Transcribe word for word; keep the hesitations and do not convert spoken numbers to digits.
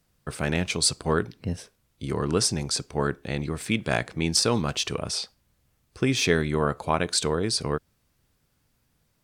Your financial support, yes, your listening support, and your feedback mean so much to us. Please share your aquatic stories or